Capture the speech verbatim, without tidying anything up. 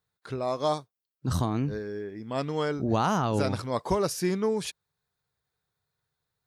קלרה, נכון, עמנואל, וואו, זה אנחנו הכל עשינו